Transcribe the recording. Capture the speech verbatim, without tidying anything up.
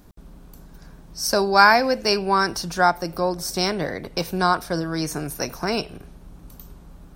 So why would they want to drop the gold standard if not for the reasons they claim?